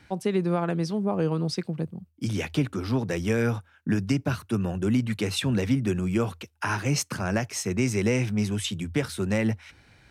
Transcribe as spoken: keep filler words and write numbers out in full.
tenter les devoirs à la maison, voire y renoncer complètement. Il y a quelques jours d'ailleurs, le département de l'éducation de la ville de New York a restreint l'accès des élèves, mais aussi du personnel,